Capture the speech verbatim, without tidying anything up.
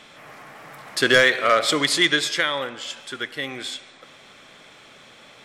Today, uh, so we see this challenge to the king's